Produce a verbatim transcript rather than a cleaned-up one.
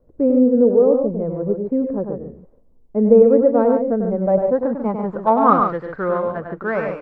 Springs in the world to him were his two cousins, and they were divided from him by circumstances almost as cruel as the grave.